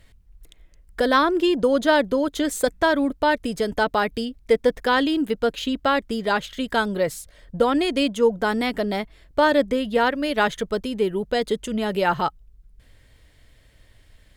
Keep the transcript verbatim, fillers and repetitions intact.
कलाम गी दो ज्हार दो च सत्तारूढ़ भारती जनता पार्टी ते तत्कालीन विपक्षी भारती राश्ट्री कांग्रेस, दौनें दे जोगदानै कन्नै भारत दे ञारमें राश्ट्रपति दे रूपै च चुनेआ गेआ हा।